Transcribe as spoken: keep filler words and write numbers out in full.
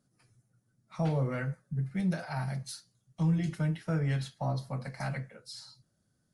However, between the acts, only twenty-five years pass for the characters.